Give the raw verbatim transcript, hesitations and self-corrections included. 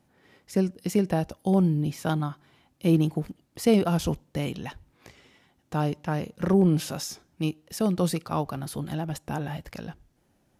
siltä, että onni-sana ei niinku, se ei asu teillä. Tai, tai runsas, niin se on tosi kaukana sun elämästä tällä hetkellä.